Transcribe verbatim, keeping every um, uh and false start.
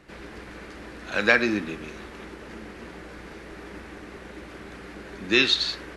And that is the living. This